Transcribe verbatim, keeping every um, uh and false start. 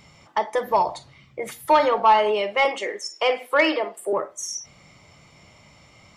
at the vault is foiled by the Avengers and Freedom Force.